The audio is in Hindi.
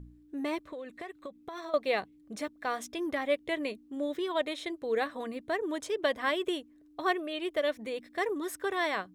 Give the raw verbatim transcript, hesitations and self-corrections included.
मैं फूलकर कुप्पा हो गया जब कास्टिंग डायरेक्टर ने मूवी ऑडिशन पूरा होने पर मुझे बधाई दी और मेरी तरफ देखकर मुस्कुराया।